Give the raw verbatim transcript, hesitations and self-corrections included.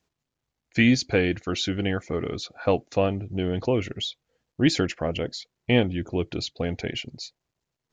Fees paid for souvenir photos help fund new enclosures, research projects, and eucalyptus plantations.